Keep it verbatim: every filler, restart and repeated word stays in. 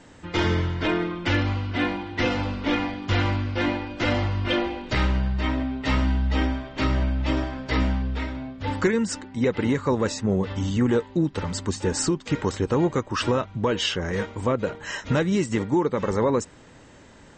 В Крымск я приехал восьмого июля утром, спустя сутки после того, как ушла большая вода. На въезде в город образовалась